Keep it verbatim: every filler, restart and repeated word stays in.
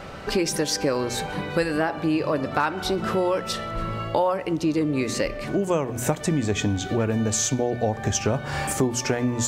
Showcase their skills, whether that be on the badminton court or indeed in music. Over thirty musicians were in this small orchestra, full strings,